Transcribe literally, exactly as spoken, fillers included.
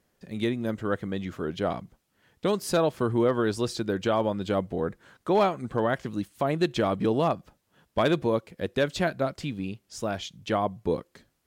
and getting them to recommend you for a job. Don't settle for whoever has listed their job on the job board. Go out and proactively find the job you'll love. Buy the book at devchat.tv slash jobbook.